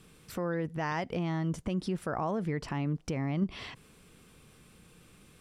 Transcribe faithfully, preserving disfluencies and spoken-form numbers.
for that. And thank you for all of your time, Darren.